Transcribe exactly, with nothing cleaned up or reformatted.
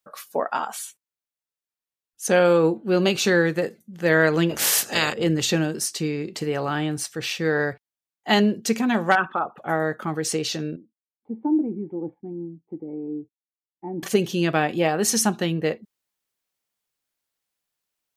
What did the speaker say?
for us. So we'll make sure that there are links uh, in the show notes to, to the Alliance for sure. And to kind of wrap up our conversation, to somebody who's listening today and thinking about, yeah, this is something that